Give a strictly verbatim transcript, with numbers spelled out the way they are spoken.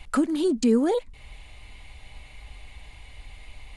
Couldn't he do it?